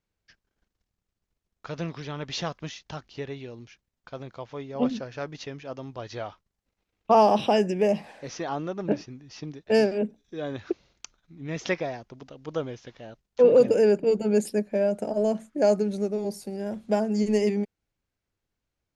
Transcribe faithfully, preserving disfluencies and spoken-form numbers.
Kadının kucağına bir şey atmış, tak yere yığılmış. Kadın kafayı yavaş aşağı bir çevirmiş, adamın bacağı. Ha hadi be. E sen anladın mı şimdi? Şimdi Evet. yani meslek hayatı, bu da bu da meslek hayatı. O, Çok o da evet o da meslek hayatı. Allah yardımcıları olsun ya. Ben yine evimi